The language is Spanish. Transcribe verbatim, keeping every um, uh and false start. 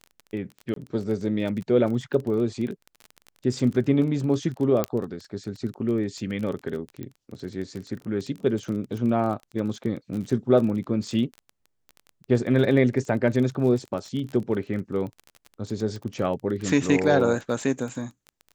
Eh, yo, pues desde mi ámbito de la música puedo decir que siempre tiene un mismo círculo de acordes, que es el círculo de si menor, creo que, no sé si es el círculo de si, pero es un, es una, digamos que un círculo armónico en sí, que es en el, en el que están canciones como Despacito, por ejemplo, no sé si has escuchado, por Sí, sí, claro, ejemplo, despacito, sí.